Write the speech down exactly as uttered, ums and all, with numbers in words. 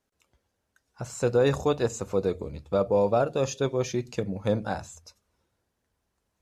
از صدای خود استفاده کنید و باور داشته باشید که مهم است.